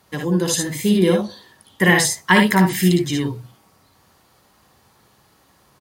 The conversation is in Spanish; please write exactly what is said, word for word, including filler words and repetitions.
segundo sencillo tras I Can Feel You.